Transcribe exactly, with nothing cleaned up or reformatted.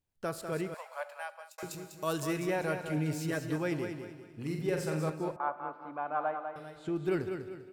तस्करीको घटनापछि Algeria र Tunisia दुवैले लिबियासँगको आफ्नो सिमानालाई सुदृढ